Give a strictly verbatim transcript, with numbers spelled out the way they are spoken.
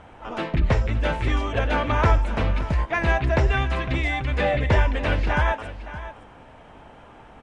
It's just you that I'm after. Got lots of love to give, baby, that me no shot.